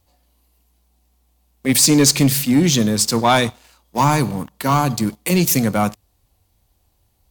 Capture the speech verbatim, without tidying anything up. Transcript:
We've seen his confusion as to why, why won't God do anything about